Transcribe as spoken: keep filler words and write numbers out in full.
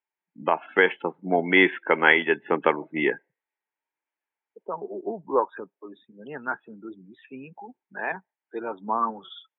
da festa momesca na ilha de Santa Luzia? Então, o, o Bloco Celta Paulistino nasceu em dois mil e cinco, né, pelas mãos